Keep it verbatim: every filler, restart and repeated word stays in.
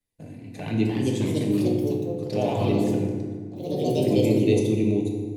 يعني كان عندي محل بلاي ستيشن اتنين، كنت كنت بلعب عليه مثلا فيديو جيم بلاي ستوري مود.